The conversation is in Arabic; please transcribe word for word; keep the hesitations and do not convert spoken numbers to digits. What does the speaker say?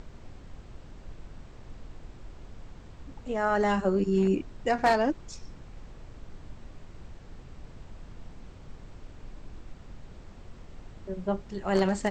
يا لهوي ده فعلا. بالظبط، ولا مثلا